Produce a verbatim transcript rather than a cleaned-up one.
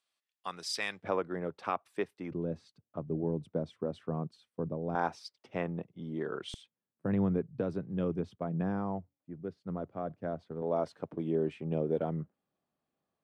on the San Pellegrino top fifty list of the world's best restaurants for the last ten years. For anyone that doesn't know this by now, if you've listened to my podcast over the last couple of years, you know that I'm